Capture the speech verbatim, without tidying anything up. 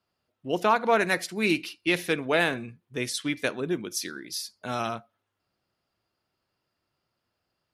we'll talk about it next week if and when they sweep that Lindenwood series. Uh,